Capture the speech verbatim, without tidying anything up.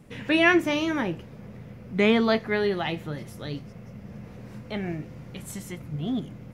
But you know what I'm saying? Like, they look really lifeless. Like, and it's just, it's neat.